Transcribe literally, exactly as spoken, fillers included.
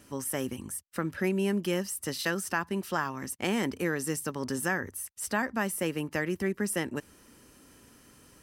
Full savings. From premium gifts to show-stopping flowers and irresistible desserts. Start by saving thirty-three percent with